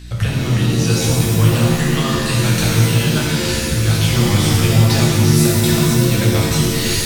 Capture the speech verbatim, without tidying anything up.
La pleine mobilisation des moyens humains et matériels, l'ouverture supplémentaire d'une salle quinze qui est répartie